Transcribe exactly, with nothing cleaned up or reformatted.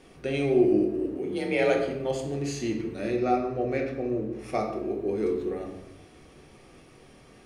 tem o, o I M L aqui no nosso município, né? E lá no momento como o fato ocorreu, Turano,